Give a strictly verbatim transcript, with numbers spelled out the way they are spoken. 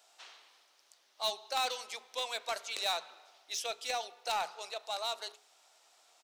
Altar onde o pão é partilhado. Isso aqui é altar, onde a palavra